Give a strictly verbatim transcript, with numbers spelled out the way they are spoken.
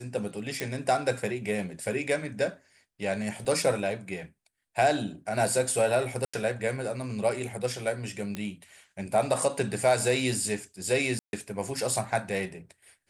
انت ما تقوليش ان انت عندك فريق جامد. فريق جامد ده يعني احداشر لعيب جامد. هل انا هسألك سؤال، هل احداشر لعيب جامد؟ انا من رأيي ال احداشر لعيب مش جامدين. انت عندك خط الدفاع زي الزفت، زي الزفت، ما فيهوش اصلا حد عادل.